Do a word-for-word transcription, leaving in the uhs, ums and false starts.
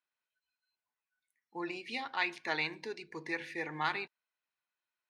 Olivia ha il talento di poter fermare